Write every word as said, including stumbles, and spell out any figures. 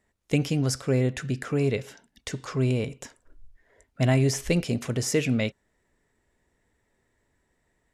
Thinking was created to be creative, to create. When I use thinking for decision making,